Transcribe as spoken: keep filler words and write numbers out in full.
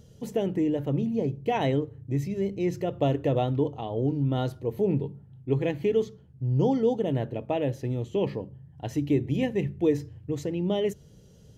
No obstante, la familia y Kyle deciden escapar cavando aún más profundo. Los granjeros no logran atrapar al señor zorro, así que días después los animales